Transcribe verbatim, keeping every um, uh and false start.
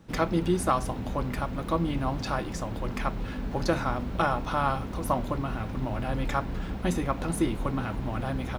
ครับมีพี่สาวสองคนครับแล้วก็มีน้องชายอีกสองคนครับผมจะหาพาทั้งสองคนมาหาคุณหมอได้ไหมครับไม่สิครับทั้งสี่คนมาหาคุณหมอได้ไหมครับ